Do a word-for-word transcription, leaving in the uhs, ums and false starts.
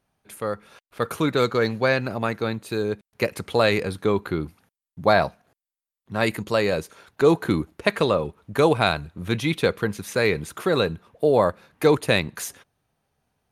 for for Cluedo going, when am I going to get to play as Goku? Well, now you can play as Goku, Piccolo, Gohan, Vegeta, Prince of Saiyans, Krillin, or Gotenks.